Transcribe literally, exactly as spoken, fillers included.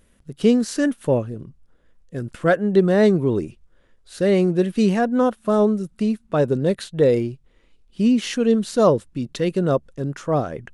The king sent for him, and threatened him angrily, saying that if he had not found the thief by the next day, he should himself be taken up and tried.